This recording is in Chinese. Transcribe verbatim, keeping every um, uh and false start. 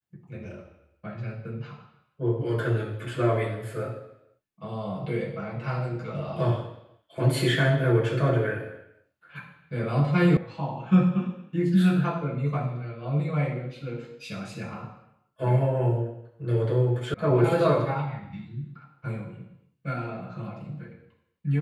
那个环山灯塔。我我可能不知道名字。哦，对，反正他那个哦，黄绮珊，哎，我知道这个人。对，然后他有号，一个是他本名黄绮珊，然后另外一个是小霞，对。哦，那我都不知哎，我他的小知道霞很灵，很有名，呃，很好听，对。你有